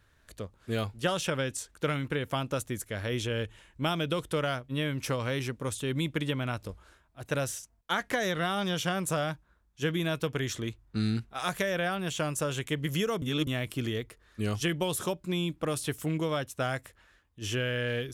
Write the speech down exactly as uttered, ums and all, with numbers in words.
Jo. Ďalšia vec, ktorá mi príde fantastická, hej, že máme doktora, neviem čo, hej, že proste my prídeme na to. A teraz, aká je reálna šanca, že by na to prišli? Mm. A aká je reálna šanca, že keby vyrobili nejaký liek, jo. že by bol schopný proste fungovať tak, že